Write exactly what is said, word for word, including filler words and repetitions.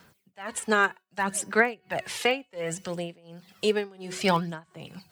That's not, that's great, but faith is believing even when you feel nothing.